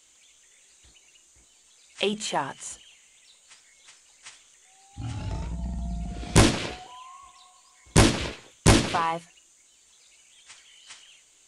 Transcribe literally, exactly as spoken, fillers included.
Eight shots. Five.